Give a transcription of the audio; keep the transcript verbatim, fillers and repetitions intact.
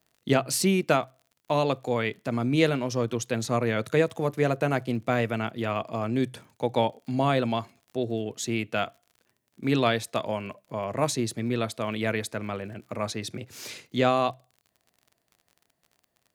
Ja siitä alkoi tämä mielenosoitusten sarja, jotka jatkuvat vielä tänäkin päivänä ja äh, nyt koko maailma puhuu siitä, millaista on äh, rasismi, millaista on järjestelmällinen rasismi. Ja